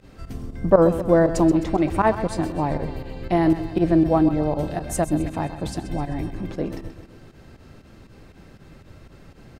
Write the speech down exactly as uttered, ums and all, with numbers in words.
birth where it's only twenty-five percent wired, and even one-year-old at seventy-five percent wiring complete.